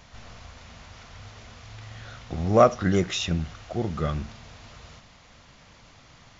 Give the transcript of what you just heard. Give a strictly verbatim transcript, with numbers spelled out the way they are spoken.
Влад Лексин, Курган.